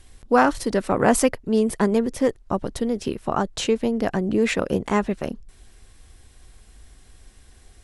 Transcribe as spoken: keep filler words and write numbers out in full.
Wealth to the Thoracic means unlimited opportunity for achieving the unusual in everything.